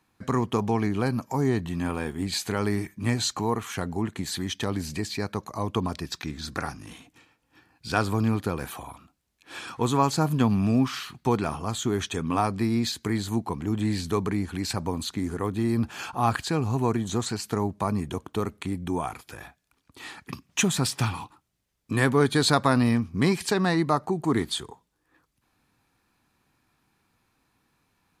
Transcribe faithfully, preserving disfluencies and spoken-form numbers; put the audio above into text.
Prv to boli len ojedinelé výstrely, neskôr však guľky svišťali z desiatok automatických zbraní. Zazvonil telefón. Ozval sa v ňom muž, podľa hlasu ešte mladý, s prízvukom ľudí z dobrých lisabonských rodín a chcel hovoriť so sestrou pani doktorky Duarte. Čo sa stalo? Nebojte sa, pani, my chceme iba kukuricu.